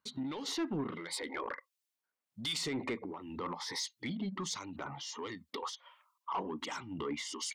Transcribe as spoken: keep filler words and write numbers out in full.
No se burle, señor. Dicen que cuando los espíritus andan sueltos, aullando y suspirando,